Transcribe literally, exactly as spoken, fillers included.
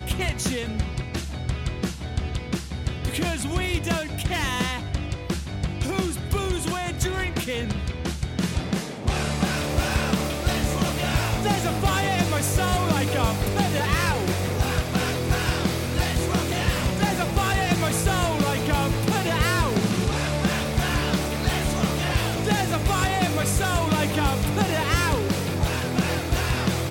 kitchen, because we don't care whose booze we're drinking. Wow, wow, wow, let's rock out. There's a fire in my soul, I can't put it out. Wow, wow, wow, let's rock out. There's a fire in my soul, I can't put it out. Wow, wow, wow, let's rock out. There's a fire in my soul, I can't put it out.